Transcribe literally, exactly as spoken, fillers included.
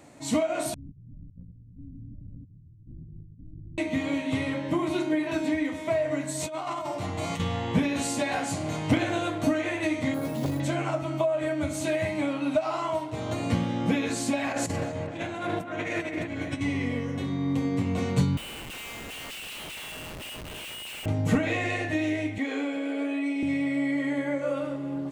Je good year pushes me to do your favorite song. This has been a pretty good year. Turn up the volume and sing along. This has been a pretty good year. Pretty good year.